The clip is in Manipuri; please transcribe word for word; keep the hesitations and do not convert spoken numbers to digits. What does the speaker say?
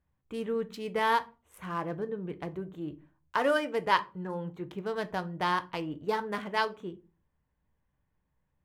ꯇꯤꯔꯨꯆꯤꯗ ꯁꯥꯔꯕ ꯅꯨꯃꯤꯠ ꯑꯗꯨꯒꯤ ꯑꯔꯣꯏꯕꯗ ꯅꯣꯡ ꯆꯨꯈꯤꯕ ꯃꯇꯝꯗ ꯑꯩ ꯌꯥꯝꯅ ꯍꯔꯥꯎꯈꯤ꯫